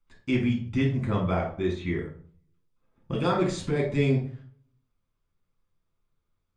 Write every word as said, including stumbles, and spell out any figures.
if he didn't come back this year. Like, I'm expecting